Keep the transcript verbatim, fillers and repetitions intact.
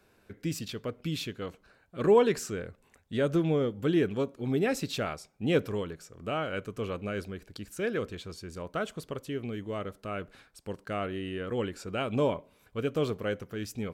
тысяча подписчиков роликсы, я думаю, блин, вот у меня сейчас нет роликсов, да, это тоже одна из моих таких целей, вот я сейчас взял тачку спортивную, Jaguar F-Type, спорткар и роликсы, да, но вот я тоже про это поясню.